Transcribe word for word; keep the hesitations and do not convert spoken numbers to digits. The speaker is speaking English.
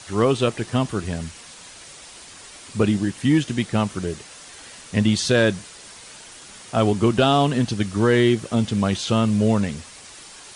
rose up to comfort him. But he refused to be comforted. And he said, I will go down into the grave unto my son mourning.